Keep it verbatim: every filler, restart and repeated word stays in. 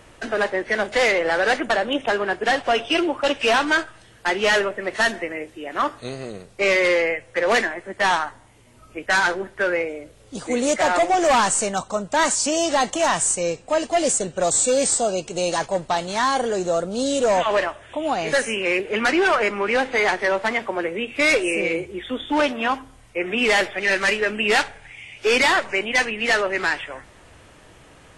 La atención a ustedes, la verdad que para mí es algo natural, cualquier mujer que ama haría algo semejante, me decía, ¿no? Uh-huh. eh, pero bueno, eso está, está a gusto de... Y Julieta, ¿cómo lo hace? ¿Nos contás? ¿Llega? ¿Qué hace? ¿Cuál cuál es el proceso de, de acompañarlo y dormir? O... No, bueno, ¿cómo es? Es así, el marido eh, murió hace, hace dos años, como les dije, sí. eh, y su sueño en vida, el sueño del marido en vida, era venir a vivir a dos de mayo.